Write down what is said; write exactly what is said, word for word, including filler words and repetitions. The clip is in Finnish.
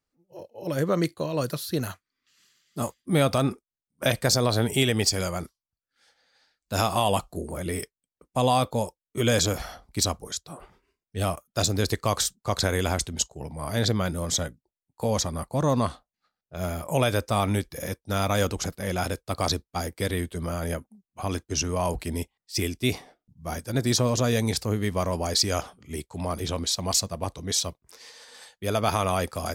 ole hyvä Mikko, aloita sinä. No minä otan ehkä sellaisen ilmiselvän tähän alkuun, eli palaako yleisö kisapuistoon? Ja tässä on tietysti kaksi, kaksi eri lähestymiskulmaa. Ensimmäinen on se K-sana korona. Ö, oletetaan nyt, että nämä rajoitukset ei lähde takaisinpäin keriytymään ja hallit pysyy auki, niin silti väitän, että iso osa jengistä on hyvin varovaisia liikkumaan isommissa massatapahtumissa vielä vähän aikaa.